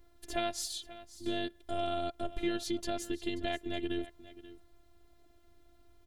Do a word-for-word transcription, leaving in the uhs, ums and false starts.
test that uh, a P R C test that came back negative.